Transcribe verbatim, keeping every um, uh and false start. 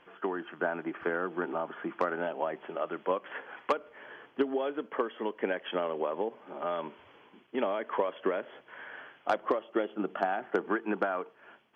stories for Vanity Fair, written obviously Friday Night Lights and other books. But there was a personal connection on a level. Um, you know, I cross-dress. I've cross-dressed in the past. I've written about